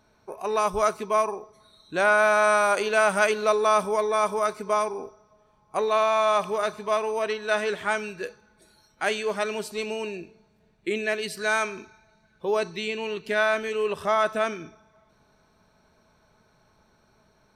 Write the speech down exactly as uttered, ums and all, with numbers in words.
الله أكبر، لا إله إلا الله والله أكبر، الله أكبر ولله الحمد. أيها المسلمون، إن الإسلام هو الدين الكامل الخاتم